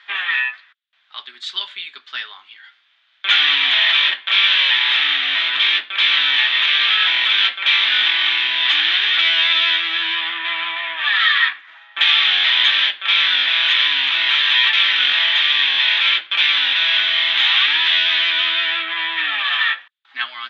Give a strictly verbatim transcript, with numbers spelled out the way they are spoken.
I'll do it slow for you. You can play along here. Now we're on